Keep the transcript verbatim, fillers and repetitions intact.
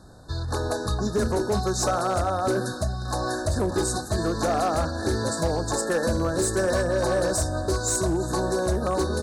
Y debo confesar que aunque he sufrido ya las noches que no estés, sufriré aún